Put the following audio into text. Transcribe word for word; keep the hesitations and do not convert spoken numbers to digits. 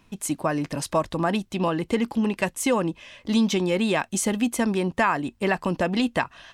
quali il trasporto marittimo, le telecomunicazioni, l'ingegneria, i servizi ambientali e la contabilità